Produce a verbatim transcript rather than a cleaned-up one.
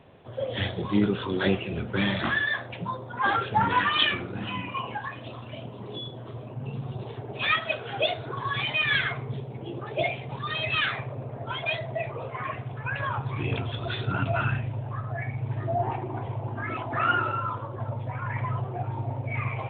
There's the beautiful lake in the back. It's a natural landmark. Beautiful sunlight.